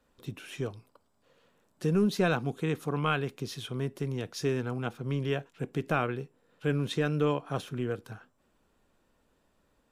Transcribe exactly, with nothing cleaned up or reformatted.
Constitución. Denuncia a las mujeres formales que se someten y acceden a una familia respetable, renunciando a su libertad.